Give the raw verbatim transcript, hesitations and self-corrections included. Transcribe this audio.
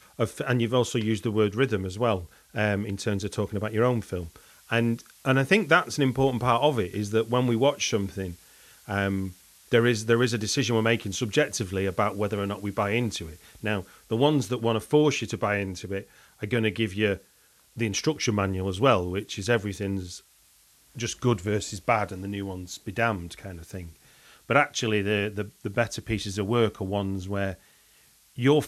of, and you've also used the word rhythm as well um, in terms of talking about your own film. And and I think that's an important part of it, is that when we watch something, um, there is there is a decision we're making subjectively about whether or not we buy into it. Now, the ones that want to force you to buy into it are going to give you the instruction manual as well, which is everything's just good versus bad and the new ones be damned kind of thing. But actually the, the, the better pieces of work are ones where you're